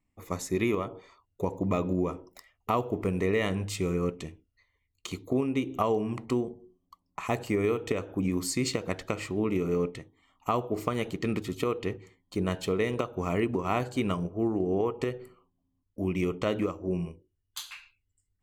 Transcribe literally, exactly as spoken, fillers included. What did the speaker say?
hufasiriwa kwa kubagua au kupendelea nchi yoyote, kikundi au mtu haki yoyote ya kujihusisha katika shughuli yoyote au kufanya kitendo chochote kinacholenga kuharibu haki na uhuru wowote uliotajwa humu.